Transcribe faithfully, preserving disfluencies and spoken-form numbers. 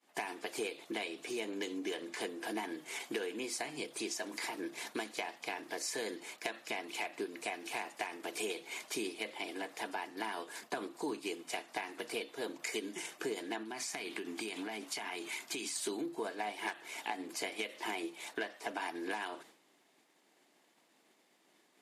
ต่างประเทศได้เพียงหนึ่งเดือนครึ่งเท่านั้นโดยมีสาเหตุที่สำคัญมาจากการประเสริญกับการขาดดุลการค้าต่างประเทศที่เฮ็ดให้รัฐบาลลาวต้องกู้ยืมจากต่างประเทศเพิ่มขึ้นเพื่อนำมาใช้ดุลเดียงรายจ่ายที่สูงกว่ารายรับอันจะเฮ็ดให้รัฐบาลลาว